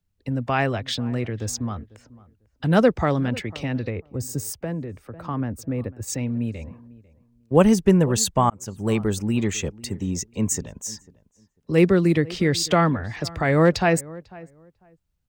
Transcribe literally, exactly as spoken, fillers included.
in the by-election later this month. Another parliamentary candidate was suspended for comments made at the same meeting. What has been the response of Labour's leadership to these incidents? Labour leader Keir Starmer has prioritized